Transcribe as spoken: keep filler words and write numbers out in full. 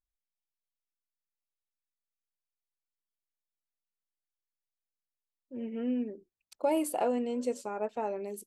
مهم. كويس قوي ان انتي تتعرفي على ناس